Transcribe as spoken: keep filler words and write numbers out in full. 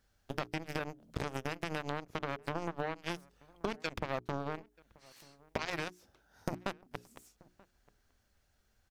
Und nachdem sie dann Präsidentin der neuen Föderation geworden ist und Imperatorin, beides,